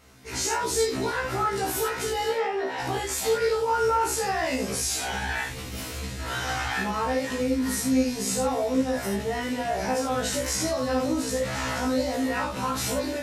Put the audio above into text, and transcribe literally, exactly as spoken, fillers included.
Chelsea Blackburn deflected it in, but it's three to one Mustangs. Mate into the zone, and then uh, has another stick still, now loses it, coming in, now Cox